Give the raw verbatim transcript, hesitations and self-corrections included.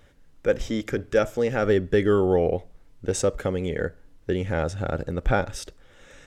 that he could definitely have a bigger role this upcoming year than he has had in the past.